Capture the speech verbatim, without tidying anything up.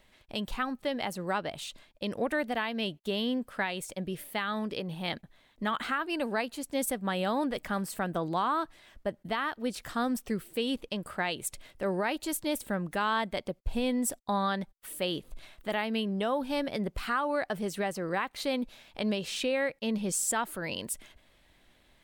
and count them as rubbish, in order that I may gain Christ and be found in him, not having a righteousness of my own that comes from the law, but that which comes through faith in Christ, the righteousness from God that depends on faith, that I may know him in the power of his resurrection and may share in his sufferings,